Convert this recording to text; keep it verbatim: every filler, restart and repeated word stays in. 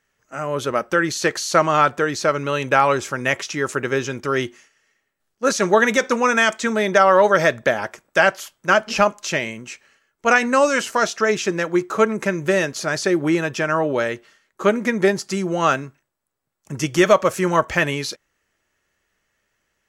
oh, it was about thirty-six some odd, thirty-seven million dollars for next year for Division three. Listen, we're going to get the one and a half, two million dollars overhead back. That's not chump change. But I know there's frustration that we couldn't convince, and I say we in a general way, couldn't convince D one to give up a few more pennies.